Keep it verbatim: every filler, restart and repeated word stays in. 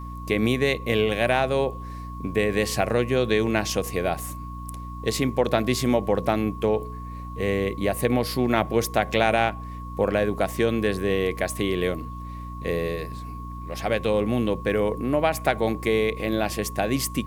que mide el grado de desarrollo de una sociedad. Es importantísimo, por tanto, eh, y hacemos una apuesta clara por la educación desde Castilla y León. Eh, lo sabe todo el mundo, pero no basta con que en las estadísticas